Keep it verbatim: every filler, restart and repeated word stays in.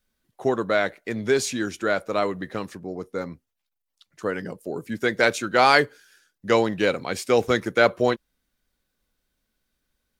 quarterback in this year's draft that I would be comfortable with them trading up for. If you think that's your guy, go and get him. I still think at that point,